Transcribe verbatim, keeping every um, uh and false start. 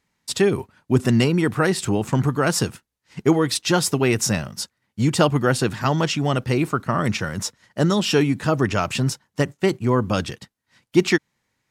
too, with the Name Your Price tool from Progressive. It works just the way it sounds. You tell Progressive how much you want to pay for car insurance, and they'll show you coverage options that fit your budget. Get your